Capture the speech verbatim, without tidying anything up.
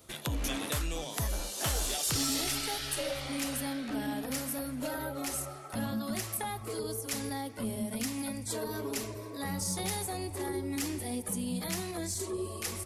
Tiffany's and bottles of bubbles. Girls with tattoos feel like getting in trouble. Lashes and diamonds, A T M machines.